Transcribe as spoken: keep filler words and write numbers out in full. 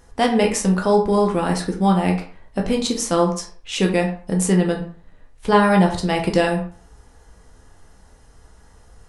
Then mix some cold boiled rice with one egg, a pinch of salt, sugar and cinnamon. Flour enough to make a dough.